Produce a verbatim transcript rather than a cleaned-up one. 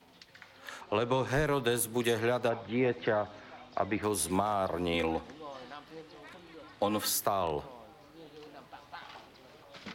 Lebo Herodes bude hľadať dieťa, aby ho zmárnil. On vstal